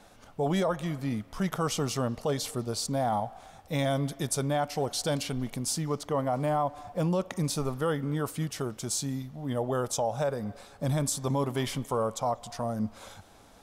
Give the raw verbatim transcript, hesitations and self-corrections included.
Well, we argue the precursors are in place for this now, and it's a natural extension. We can see what's going on now and look into the very near future to see, you know, where it's all heading, and hence the motivation for our talk to try and